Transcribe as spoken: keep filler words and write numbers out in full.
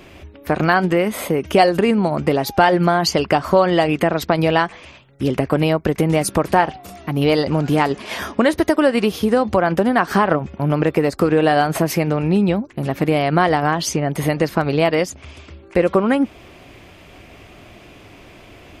Fernández, eh, que al ritmo de las palmas, el cajón, la guitarra española y el taconeo pretende exportar a nivel mundial. Un espectáculo dirigido por Antonio Najarro, un hombre que descubrió la danza siendo un niño en la Feria de Málaga, sin antecedentes familiares, pero con una